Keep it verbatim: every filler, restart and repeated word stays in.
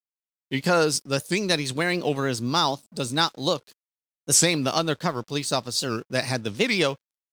because the thing that he's wearing over his mouth does not look the same. The undercover police officer that had the video